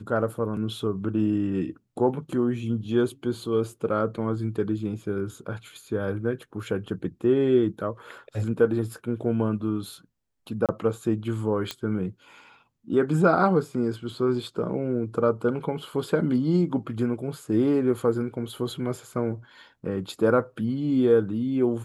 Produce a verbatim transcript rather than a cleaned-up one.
O cara falando sobre como que hoje em dia as pessoas tratam as inteligências artificiais, né? Tipo o ChatGPT e tal, essas É. inteligências com comandos que dá para ser de voz também. E é bizarro, assim, as pessoas estão tratando como se fosse amigo, pedindo conselho, fazendo como se fosse uma sessão, eh, de terapia ali,